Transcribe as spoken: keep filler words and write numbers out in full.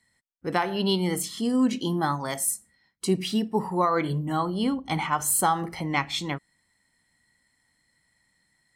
without you needing this huge email list to people who already know you and have some connection.